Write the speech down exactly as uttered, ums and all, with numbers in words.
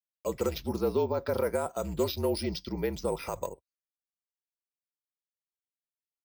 El transbordador va carregar amb dos nous instruments del Hubble.